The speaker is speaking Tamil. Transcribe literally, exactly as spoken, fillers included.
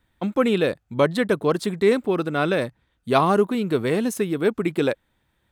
கம்பெனில பட்ஜெட்ட குறைச்சுக்கிட்டே போறதுனால யாருக்கும் இங்க வேலை செய்யவே பிடிக்கல.